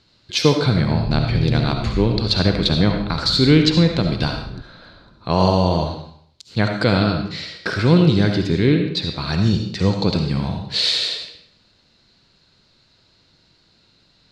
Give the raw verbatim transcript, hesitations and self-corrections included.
추억하며 남편이랑 앞으로 더 잘해보자며 악수를 청했답니다. 어, 약간 그런 이야기들을 제가 많이 들었거든요.